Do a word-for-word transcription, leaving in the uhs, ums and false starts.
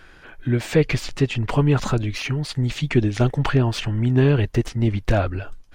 Le fait que c'était une première traduction signifie que des incompréhensions mineures étaient inévitables.